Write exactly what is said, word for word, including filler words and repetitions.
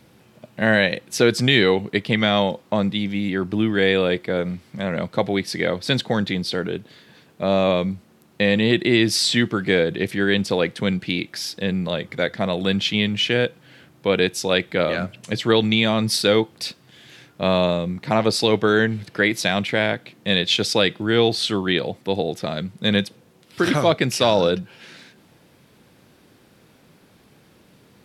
All right. So it's new. It came out on D V D or Blu-ray like, um, I don't know, a couple weeks ago, since quarantine started. Um, and it is super good if you're into like Twin Peaks and like that kind of Lynchian shit. But it's like, um, yeah. it's real neon soaked, um, kind of a slow burn, great soundtrack. And it's just like real surreal the whole time. And it's pretty oh, fucking God. solid.